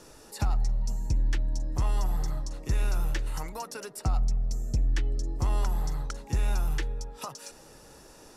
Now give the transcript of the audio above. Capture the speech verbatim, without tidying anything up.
Top. Uh, yeah, I'm going to the top. Uh, yeah. Huh.